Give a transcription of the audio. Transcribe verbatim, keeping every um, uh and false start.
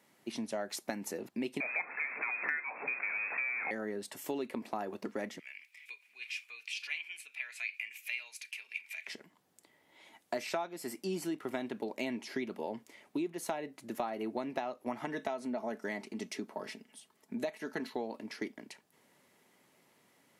Stations are expensive, making areas to fully comply with the regimen, which both strengthens the parasite and fails to kill the infection. As Chagas is easily preventable and treatable, we have decided to divide a one hundred thousand dollars grant into two portions: vector control and treatment.